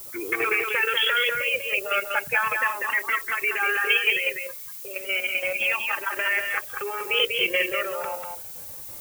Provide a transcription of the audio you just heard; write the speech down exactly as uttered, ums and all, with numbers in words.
cominciando sciammetismi, non sappiamo se sono bloccati dalla neve. Eh, io ho parlato adesso con Vici, le loro